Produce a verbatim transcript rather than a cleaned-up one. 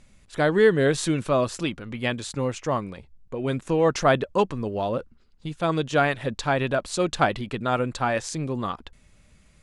Skrymir soon fell asleep and began to snore strongly, but when Thor tried to open the wallet, he found the giant had tied it up so tight he could not untie a single knot.